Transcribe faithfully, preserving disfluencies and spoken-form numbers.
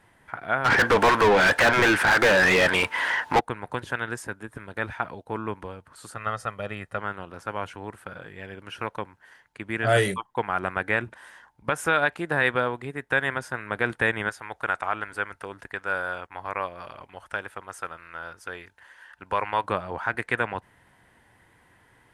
حقها احب بس. برضو اكمل في حاجه يعني. ممكن ما كنتش انا لسه اديت المجال حقه كله، ب- بخصوص ان انا مثلا بقالي تمانية ولا سبعة شهور، ف يعني ده مش رقم كبير انك ايوه. تحكم على مجال. بس اكيد هيبقى وجهتي التانية مثلا مجال تاني، مثلا ممكن اتعلم زي ما انت قلت كده مهارة مختلفة، مثلا زي البرمجة او حاجة كده